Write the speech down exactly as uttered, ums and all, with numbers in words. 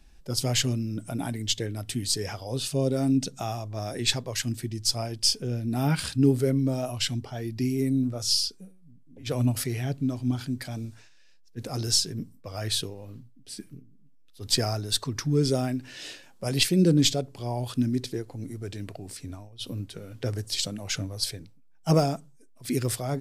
Das war schon an einigen Stellen natürlich sehr herausfordernd, aber ich habe auch schon für die Zeit äh, nach November auch schon ein paar Ideen, was ich auch noch für Herten noch machen kann. Es wird alles im Bereich so Soziales, Kultur sein, weil ich finde, eine Stadt braucht eine Mitwirkung über den Beruf hinaus und äh, da wird sich dann auch schon was finden. Aber auf Ihre Frage